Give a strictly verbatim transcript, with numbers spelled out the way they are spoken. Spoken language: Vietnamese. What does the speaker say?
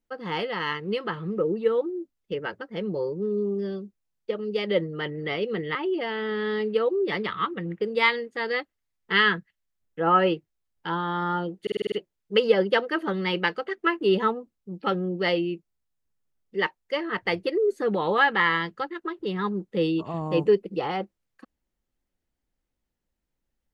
có thể là nếu bà không đủ vốn thì bà có thể mượn trong gia đình mình để mình lấy uh, vốn nhỏ nhỏ mình kinh doanh sao đó. À rồi uh, bây giờ trong cái phần này bà có thắc mắc gì không? Phần về lập kế hoạch tài chính sơ bộ á, bà có thắc mắc gì không? Thì ờ. thì tôi dạ